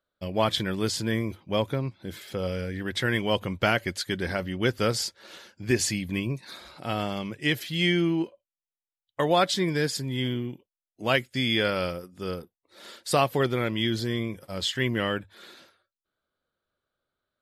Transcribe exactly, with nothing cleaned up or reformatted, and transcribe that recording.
Uh, watching or listening, welcome. If uh, you're returning, welcome back. It's good to have you with us this evening. Um, if you are watching this and you like the uh, the software that I'm using, uh, StreamYard,